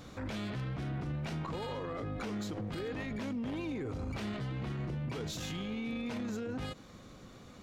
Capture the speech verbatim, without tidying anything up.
Cora cooks a pretty good meal, but she's a